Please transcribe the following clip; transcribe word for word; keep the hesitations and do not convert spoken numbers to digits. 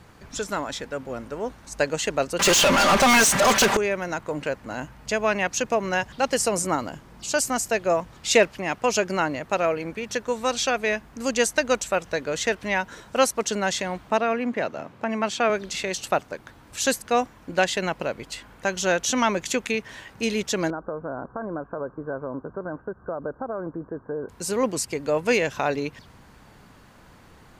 Przyznała się do błędu, z tego się bardzo cieszymy. Natomiast oczekujemy na konkretne działania. Przypomnę, daty są znane. szesnastego sierpnia pożegnanie paraolimpijczyków w Warszawie, dwudziestego czwartego sierpnia rozpoczyna się paraolimpiada. Pani marszałek, dzisiaj jest czwartek. Wszystko da się naprawić. Także trzymamy kciuki i liczymy na to, że pani marszałek i zarząd zrobią wszystko, aby paraolimpijczycy z Lubuskiego wyjechali